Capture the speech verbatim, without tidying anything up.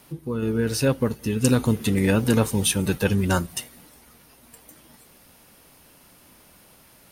Esto puede verse a partir de la continuidad de la función determinante.